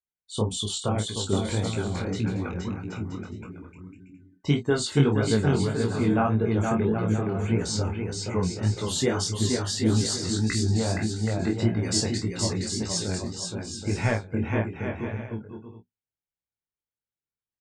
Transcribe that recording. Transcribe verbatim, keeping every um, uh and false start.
som så starkt skulle tränga till. Titels förlorade vän i landet jag förlorade och resa från entusiastisk sionistisk pionjär det tidiga sextiotalet i Sverige till häpen